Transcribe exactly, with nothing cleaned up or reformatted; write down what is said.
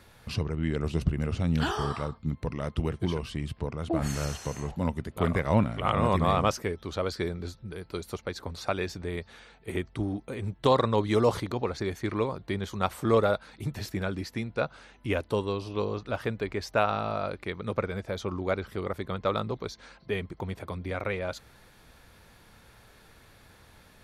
sobrevive los dos primeros años por la, por la tuberculosis, Eso. por las bandas, Uf. por los... Bueno, que te claro, cuente Gaona. Claro, no, tiene... nada más que tú sabes que de, de todos estos países cuando sales de eh, tu entorno biológico, por así decirlo, tienes una flora intestinal distinta y a todos los la gente que está que no pertenece a esos lugares geográficamente hablando, pues de, comienza con diarreas,